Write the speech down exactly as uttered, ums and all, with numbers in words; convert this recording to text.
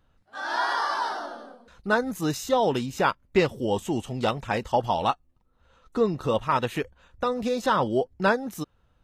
哦！男子笑了一下，便火速从阳台逃跑了。更可怕的是，当天下午，男子